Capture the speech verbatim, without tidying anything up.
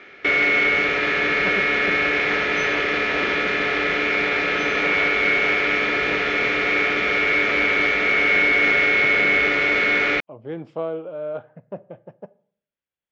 Auf jeden Fall, äh